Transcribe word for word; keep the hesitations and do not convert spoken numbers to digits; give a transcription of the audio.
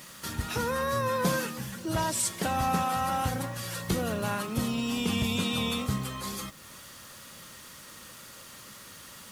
Laskar Pelangi.